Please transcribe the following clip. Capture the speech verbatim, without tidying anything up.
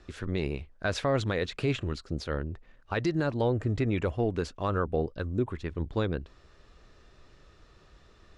For me, as far as my education was concerned, I did not long continue to hold this honorable and lucrative employment.